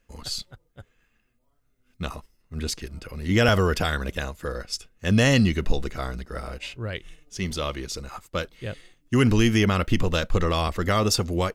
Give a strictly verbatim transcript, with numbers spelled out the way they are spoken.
No, I'm just kidding, Tony. You got to have a retirement account first, and then you could pull the car in the garage. Right. Seems obvious enough, but yep. You wouldn't believe the amount of people that put it off, regardless of what